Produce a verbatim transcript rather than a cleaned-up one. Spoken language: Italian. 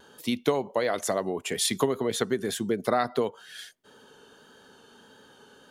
Tito poi alza la voce, siccome come sapete è subentrato